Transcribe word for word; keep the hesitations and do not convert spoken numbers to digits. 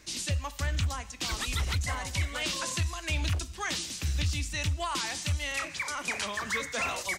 She said my friends like to call me exotic and lame. I said my name is the Prince. Then she said why? I said man, I don't know, I'm just a hell of